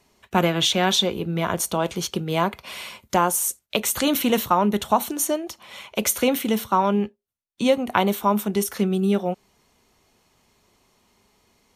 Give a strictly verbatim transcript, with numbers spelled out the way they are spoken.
bei der Recherche eben mehr als deutlich gemerkt, dass extrem viele Frauen betroffen sind, extrem viele Frauen irgendeine Form von Diskriminierung